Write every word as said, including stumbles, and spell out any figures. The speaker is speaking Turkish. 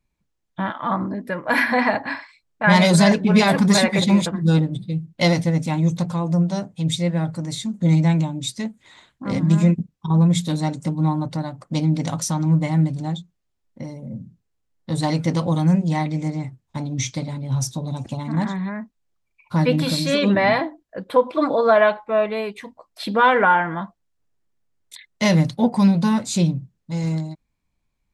Ha, anladım. Yani Yani buna, özellikle bir bunu çok arkadaşım merak yaşamıştı ediyordum. böyle bir şey. Evet, evet, yani yurtta kaldığımda hemşire bir arkadaşım güneyden gelmişti. Hı Ee, bir hı. gün ağlamıştı özellikle bunu anlatarak. Benim dedi aksanımı beğenmediler. Ee, Özellikle de oranın yerlileri hani müşteri hani hasta olarak Hı gelenler hı. kalbini Peki kırmış. şey O, mi? Toplum olarak böyle çok kibarlar mı? evet, o konuda şeyim.